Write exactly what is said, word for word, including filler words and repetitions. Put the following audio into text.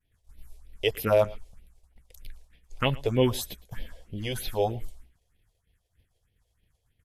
it's uh, not the most useful